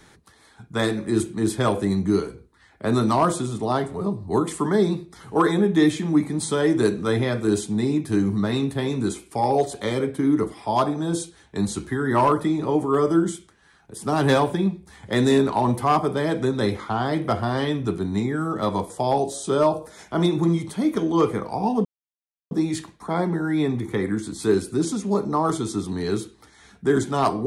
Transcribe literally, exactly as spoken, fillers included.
that is, is healthy and good. And the narcissist is like, well, works for me. Or in addition, we can say that they have this need to maintain this false attitude of haughtiness and superiority over others. It's not healthy. And then on top of that, then they hide behind the veneer of a false self. I mean, when you take a look at all of these primary indicators that says this is what narcissism is, there's not